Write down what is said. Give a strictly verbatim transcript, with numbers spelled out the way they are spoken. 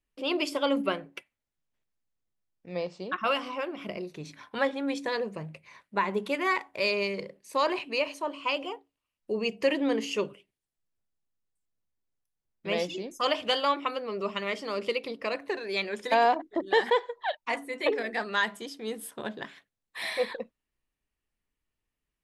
اتنين بيشتغلوا في بنك. ماشي. هحاول هحاول ما احرقلكيش. هما الاتنين بيشتغلوا في بنك. بعد كده آه صالح بيحصل حاجة وبيطرد من الشغل. ماشي. ماشي. صالح ده اللي هو محمد ممدوح. انا ماشي، انا قلت لك الكاركتر يعني، قلت لك اه. ال- حسيتك ما جمعتيش مين صالح.